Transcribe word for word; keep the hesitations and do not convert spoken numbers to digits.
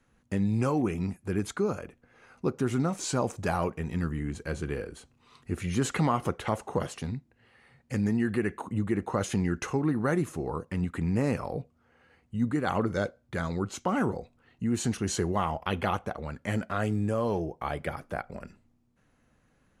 and knowing that it's good. Look, there's enough self-doubt in interviews as it is. If you just come off a tough question and then you get a, you get a question you're totally ready for and you can nail, you get out of that downward spiral. You essentially say, wow, I got that one. And I know I got that one.